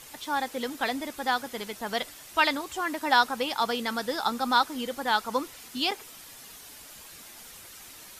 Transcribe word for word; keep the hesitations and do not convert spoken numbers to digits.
கலாச்சாரத்திலும் கலந்திருப்பதாக தெரிவித்த அவர், பல நூற்றாண்டுகளாகவே அவை நமது அங்கமாக இருப்பதாகவும் இயற்கை